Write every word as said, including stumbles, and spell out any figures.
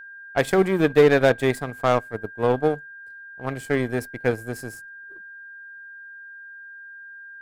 I showed you the data.json file for the global. I want to show you this because this is